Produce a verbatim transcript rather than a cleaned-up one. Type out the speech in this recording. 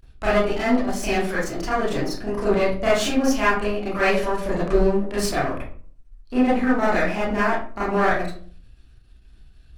but at the end of Sanford's intelligence concluded that she was happy and grateful for the boon bestowed. Even her mother had not a more